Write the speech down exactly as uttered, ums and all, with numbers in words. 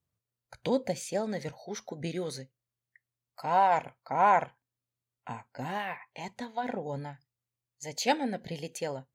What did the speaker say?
Кто-то сел на верхушку березы. Кар, кар. Ага, это ворона. Зачем она прилетела?